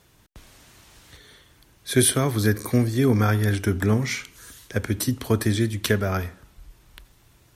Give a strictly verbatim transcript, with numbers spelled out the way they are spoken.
Ce soir vous êtes conviés au mariage de Blanche, la petite protégée du cabaret.